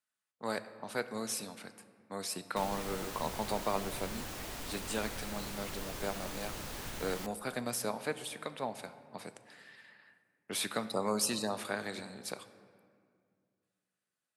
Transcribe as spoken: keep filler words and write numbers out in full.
Ouais, en fait, moi aussi, en fait. Moi aussi, quand, euh, quand, quand on parle de famille, j'ai directement l'image de mon père, ma mère, euh, mon frère et ma sœur. En fait, je suis comme toi, en fait. En fait, je suis comme toi. Moi aussi, j'ai un frère et j'ai une sœur.